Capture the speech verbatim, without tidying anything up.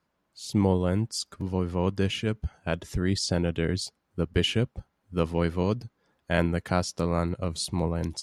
Smolensk Voivodeship had three senators: the bishop, the voivode, and the castellan of Smolensk.